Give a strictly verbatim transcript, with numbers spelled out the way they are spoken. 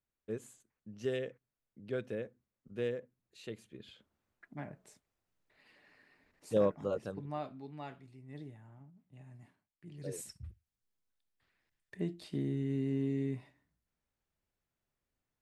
Sokrates, C. Goethe, D. Shakespeare. Evet. Cevap Cervantes. zaten. Bunlar, bunlar bilinir ya. Yani Evet. biliriz. Peki.